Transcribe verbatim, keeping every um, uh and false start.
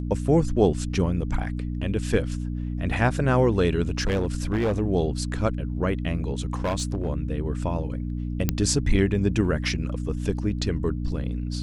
A fourth wolf joined the pack, and a fifth, and half an hour later the trail of three other wolves cut at right angles across the one they were following, and disappeared in the direction of the thickly timbered plains.